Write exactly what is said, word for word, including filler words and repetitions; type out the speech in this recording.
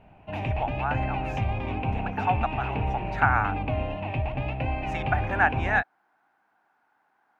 พี่บอกว่าให้เอาสีที่มันเข้ากับอารมณ์ของฉากสีแปดขนาดเนี้ย